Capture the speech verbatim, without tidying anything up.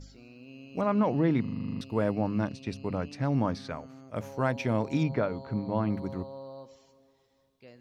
Well, I'm not really square one, that's just what I tell myself. A fragile ego combined with